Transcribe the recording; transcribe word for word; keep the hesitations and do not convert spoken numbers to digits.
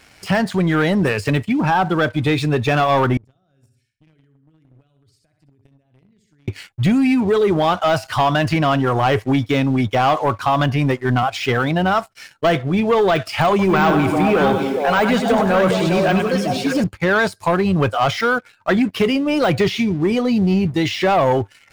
tense when you're in this. And if you have the reputation that Jenna already does, you know, you're really well respected within that industry. Do you really want us commenting on your life week in, week out, or commenting that you're not sharing enough? Like, we will like tell you how we feel. And I just don't know if she needs, I mean, listen, she's in Paris partying with Usher. Are you kidding me? Like, does she really need this show?